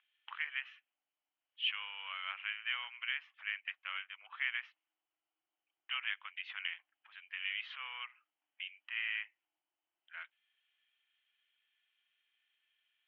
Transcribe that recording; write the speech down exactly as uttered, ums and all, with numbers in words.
mujeres. Yo agarré el de hombres, frente estaba el de mujeres. Lo reacondicioné, puse un televisor, pinté, la